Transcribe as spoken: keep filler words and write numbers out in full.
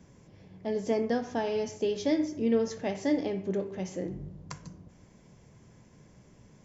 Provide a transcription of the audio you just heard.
Alexandra Fire Stations Eunos Crescent and Buroh Crescent